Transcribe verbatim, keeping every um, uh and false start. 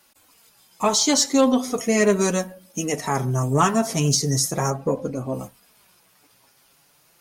As hja skuldich ferklearre wurde, hinget harren in lange finzenisstraf boppe de holle.